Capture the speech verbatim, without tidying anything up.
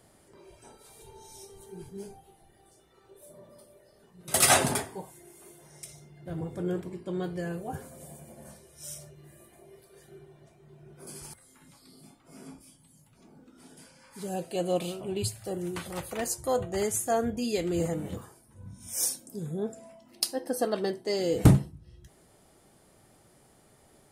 Oh, damang pa na po kita madawa. Ya quedó listo el refresco de sandía, mi amigo. Uh-huh. Esto solamente